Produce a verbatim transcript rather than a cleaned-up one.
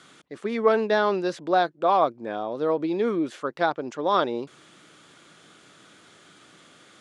If we run down this black dog now, there'll be news for Captain Trelawney.